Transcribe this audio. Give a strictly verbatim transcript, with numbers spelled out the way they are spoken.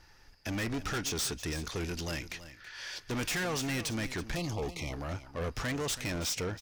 and may be purchased at the included link. The materials needed to make your pinhole camera are a Pringles canister,